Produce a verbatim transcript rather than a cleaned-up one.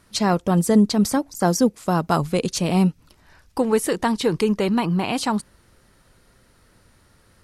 trào toàn dân chăm sóc, giáo dục và bảo vệ trẻ em. Cùng với sự tăng trưởng kinh tế mạnh mẽ trong